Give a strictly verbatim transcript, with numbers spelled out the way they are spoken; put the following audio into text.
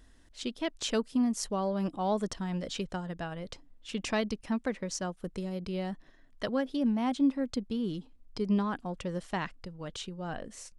She kept choking and swallowing all the time that she thought about it. She tried to comfort herself with the idea that what he imagined her to be did not alter the fact of what she was.